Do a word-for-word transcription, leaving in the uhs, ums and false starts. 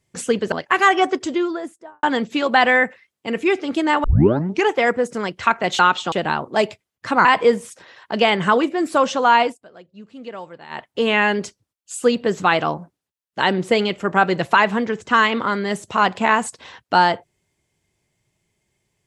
sleep is like, I got to get the to-do list done and feel better. And if you're thinking that way, get a therapist and like talk that optional shit out. Like, come on. That is, again, how we've been socialized, but like you can get over that. And sleep is vital. I'm saying it for probably the five hundredth time on this podcast, but